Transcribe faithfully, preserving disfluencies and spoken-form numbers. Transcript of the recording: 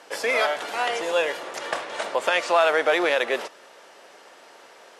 See ya. Bye. See you later. Well, thanks a lot, everybody. We had a good